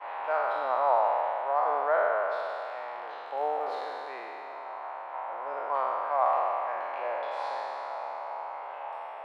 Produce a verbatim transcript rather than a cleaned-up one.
That was not all. Robert Redis came as bold as could be and lit upon coffee and began to sing.